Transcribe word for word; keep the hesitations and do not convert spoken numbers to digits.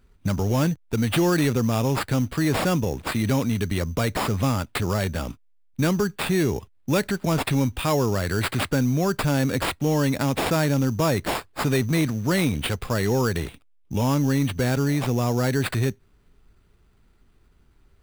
Number one, the majority of their models come pre-assembled, so you don't need to be a bike savant to ride them. Number two, Lectric wants to empower riders to spend more time exploring outside on their bikes, so they've made range a priority. Long-range batteries allow riders to hit